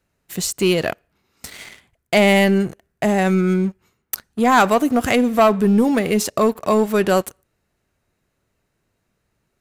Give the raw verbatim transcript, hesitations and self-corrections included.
investeren. En um, ja, wat ik nog even wou benoemen is ook over dat